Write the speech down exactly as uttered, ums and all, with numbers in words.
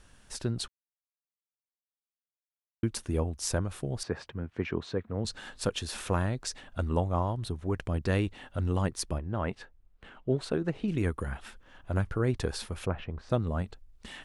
distance to the old semaphore system of visual signals, such as flags and long arms of wood by day and lights by night, also the heliograph, an apparatus for flashing sunlight,